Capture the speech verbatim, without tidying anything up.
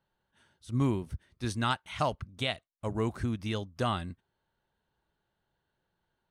move does not help get a Roku deal done.